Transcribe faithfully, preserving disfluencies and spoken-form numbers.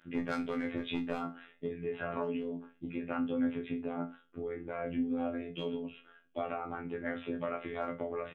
¿Qué tanto necesita el desarrollo y qué tanto necesita pues la ayuda de todos para mantenerse, para fijar población?